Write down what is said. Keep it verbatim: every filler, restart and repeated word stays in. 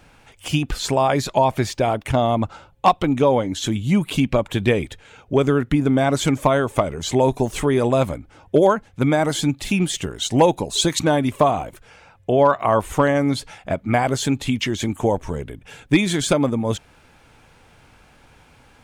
Keep Sly's Office dot com up and going so you keep up to date, whether it be the Madison Firefighters, Local three eleven, or the Madison Teamsters, Local six ninety-five, or our friends at Madison Teachers Incorporated. These are some of the most